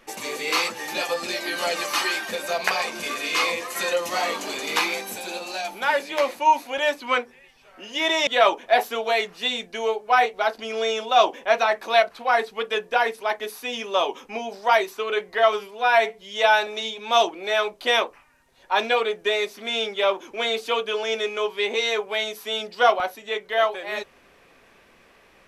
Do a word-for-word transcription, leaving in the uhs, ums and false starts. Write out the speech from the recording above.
Get it, never leave me right your freak, cause I might hit it. To the right with it, to the left. Nice, you a fool for this one. Get it, yo, that's the way G do it white, watch me lean low as I clap twice with the dice like a C-low. Move right so the girls like, yeah, I need more, now count. I know the dance mean, yo, we ain't shoulder leaning over here, we ain't seen drought. I see your girl at